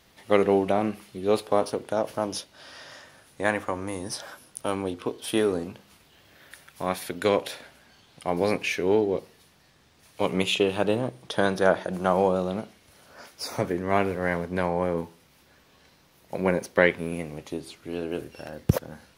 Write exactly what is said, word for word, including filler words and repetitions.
got it all done, exhaust pipes hooked up, runs. The only problem is, when we put fuel in, I forgot, I wasn't sure what what mixture it had in it. Turns out it had no oil in it. So I've been riding around with no oil when it's breaking in, which is really, really bad. So.